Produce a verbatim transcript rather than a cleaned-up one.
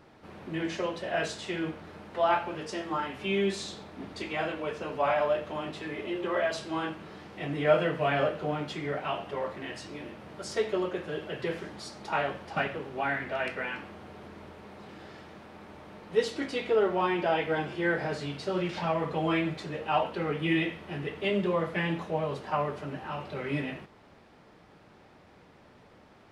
neutral to S two, black with its inline fuse, together with a violet going to the indoor S one, and the other violet going to your outdoor condensing unit. Let's take a look at the, a different type, type of wiring diagram. This particular wiring diagram here has the utility power going to the outdoor unit, and the indoor fan coil is powered from the outdoor unit.